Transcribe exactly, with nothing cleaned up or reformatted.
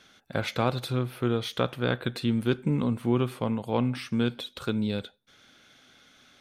Er startete für das Stadtwerke-Team Witten und wurde von Ron Schmidt trainiert.